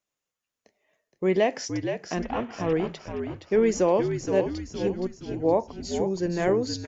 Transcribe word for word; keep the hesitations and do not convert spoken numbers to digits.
Relaxed, Relaxed and unhurried, he resolved that he would walk through the narrow street